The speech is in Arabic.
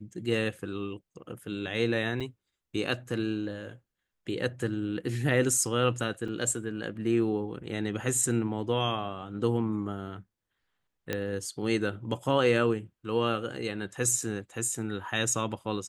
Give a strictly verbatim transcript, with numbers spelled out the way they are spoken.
جه في ال... في العيلة يعني، بيقتل بيقتل العيال الصغيرة بتاعت الأسد اللي قبليه. ويعني بحس إن الموضوع عندهم آه، اسمه ايه ده، بقائي أوي، اللي هو يعني تحس تحس إن الحياة صعبة خالص.